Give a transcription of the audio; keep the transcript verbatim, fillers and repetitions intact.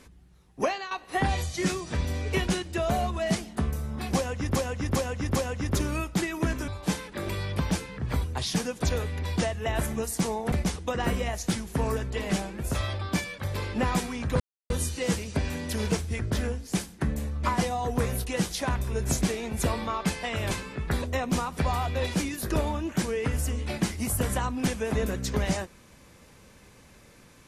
When I passed you in the doorway, well, you, well, you, well, you, well, you took me with her. I should have took that last bus home, but I asked you for a dance. Now we go steady to the pictures. I always get chocolate stains on my pants, and my father, he's going crazy. He says I'm living in a trance.